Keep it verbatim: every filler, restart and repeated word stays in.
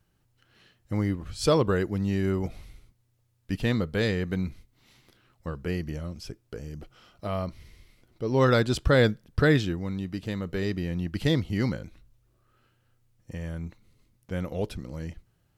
And we celebrate when you became a babe and or a baby. I don't say babe. Um, but Lord, I just pray, praise you when you became a baby and you became human. And then ultimately